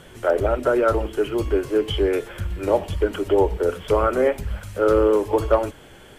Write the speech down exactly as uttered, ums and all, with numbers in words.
Thailanda, iar un sejur de zece nopți pentru două persoane uh, costa un